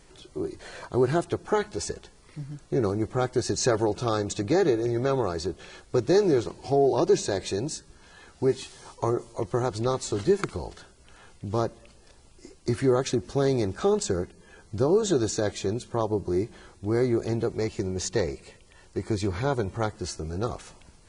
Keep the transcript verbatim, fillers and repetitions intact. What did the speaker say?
I would have to practice it. Mm-hmm. You know, and you practice it several times to get it, and you memorize it. But then there's whole other sections which are, are perhaps not so difficult. But if you're actually playing in concert, those are the sections probably where you end up making the mistake, because you haven't practiced them enough.